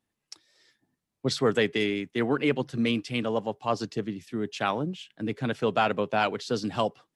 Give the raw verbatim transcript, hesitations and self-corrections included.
what's the word? They, they, they weren't able to maintain a level of positivity through a challenge, and they kind of feel bad about that, which doesn't help